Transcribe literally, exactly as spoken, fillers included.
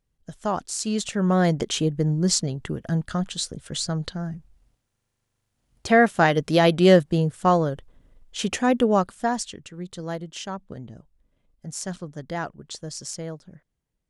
The thought seized her mind that she had been listening to it unconsciously for some time. Terrified at the idea of being followed, she tried to walk faster to reach a lighted shop window, and settle the doubt which thus assailed her.